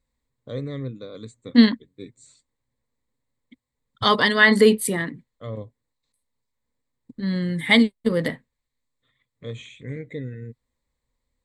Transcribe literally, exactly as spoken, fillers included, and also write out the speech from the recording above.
تعالي نعمل آه، لستة امم بالديتس. اه، بانواع الديتس يعني. اه امم حلو ده. ماشي، ممكن